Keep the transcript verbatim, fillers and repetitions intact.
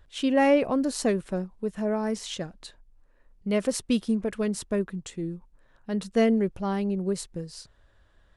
She lay on the sofa with her eyes shut, never speaking but when spoken to, and then replying in whispers.